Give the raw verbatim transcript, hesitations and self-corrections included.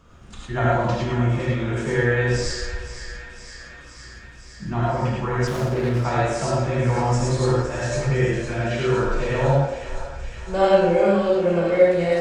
You're not going to do anything nefarious. You're not going to break something, hide something, go on some sort of escapade, adventure, or tale. None of the rules are going to burn yet.